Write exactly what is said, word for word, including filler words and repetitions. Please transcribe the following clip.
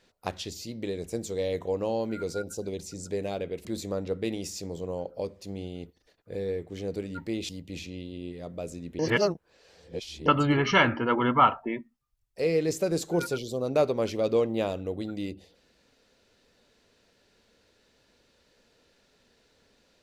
accessibile, nel senso che è economico, senza doversi svenare, per più si mangia benissimo, sono ottimi eh, cucinatori di pesci tipici a base di È pesce. È stato di recente da quelle parti? E l'estate scorsa ci sono andato, ma ci vado ogni anno, quindi